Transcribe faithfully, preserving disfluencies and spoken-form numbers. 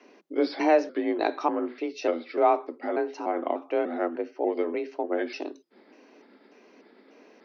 This has been a common feature throughout the Palatine of Durham before the Reformation.